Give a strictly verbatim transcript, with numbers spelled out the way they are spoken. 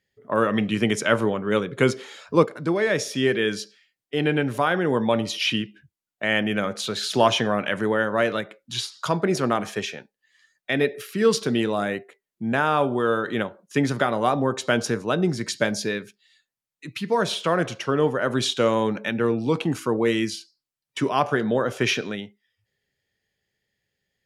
Or, I mean, do you think it's everyone really? Because look, the way I see it is in an environment where money's cheap and, you know, it's just sloshing around everywhere, right? Like just companies are not efficient. And it feels to me like now we're, you know, things have gotten a lot more expensive. Lending's expensive. People are starting to turn over every stone and they're looking for ways to operate more efficiently.